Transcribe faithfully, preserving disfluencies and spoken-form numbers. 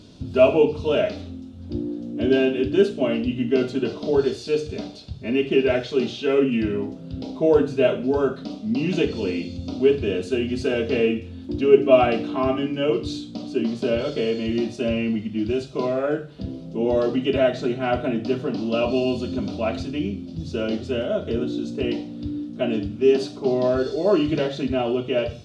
double click, and then at this point you could go to the chord assistant, and it could actually show you chords that work musically with this. So you can say, okay, do it by common notes. So you can say, okay, maybe it's saying we could do this chord, or we could actually have kind of different levels of complexity. So you can say, okay, let's just take kind of this chord, or you could actually now look at